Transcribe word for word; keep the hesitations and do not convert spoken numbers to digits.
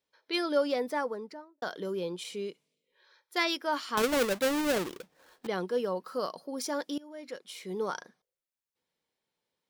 并留言在文章的留言区。在一个寒冷的冬夜里，两个游客互相依偎着取暖。